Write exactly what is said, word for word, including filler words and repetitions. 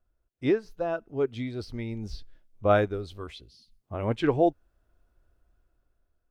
Is that what Jesus means by those verses? I want you to hold